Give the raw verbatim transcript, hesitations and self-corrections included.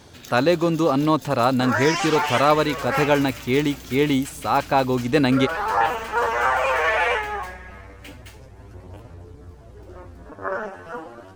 ತಲೆಗೊಂದು ಅನ್ನೋ ಥರ ನಂಗೆ ಹೇಳ್ತಿರೋ ಥರಾವರಿ ಕಥೆಗಳ್ನ ಕೇಳಿ ಕೇಳಿ ಸಾಕಾಗೋಗಿದೆ ನಂಗೆ.